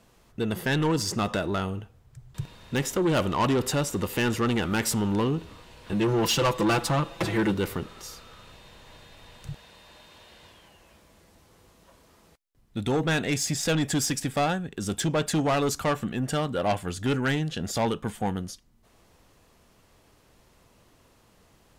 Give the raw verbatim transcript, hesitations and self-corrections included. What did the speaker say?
then the fan noise is not that loud. Next up we have an audio test of the fans running at maximum load, and then we'll shut off the laptop to hear the difference. The Dualband A C seventy-two sixty-five is a two by two wireless card from Intel that offers good range and solid performance.